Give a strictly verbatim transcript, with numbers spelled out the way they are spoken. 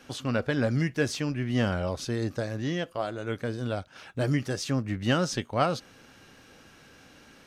ce qu'on appelle la mutation du bien. Alors, c'est-à-dire, la, la, la mutation du bien, c'est quoi ?